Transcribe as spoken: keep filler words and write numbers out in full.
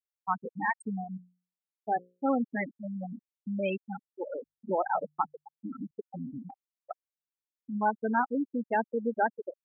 out-of-pocket maximum, but co-insurance premium may count towards your out-of-pocket maximum depending on how. Last but not least, we've got the deductible.